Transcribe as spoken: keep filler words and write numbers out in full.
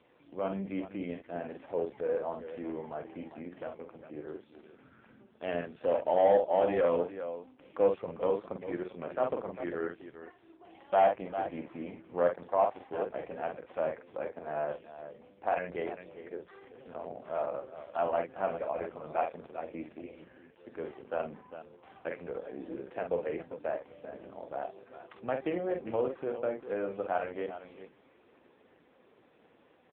running D C, and it's hosted onto my P C, separate computers. And so all audio goes from those computers to my sample computers back into D C, where I can process it. I can add effects, I can add pattern gates, because you know uh, I like having the audio coming back into my D C, because then I can do the tempo-based effects and all that. My favorite mode to effect is the pattern gate.